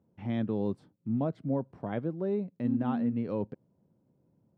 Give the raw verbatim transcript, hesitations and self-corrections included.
handled much more privately and mm-hmm. not in the open.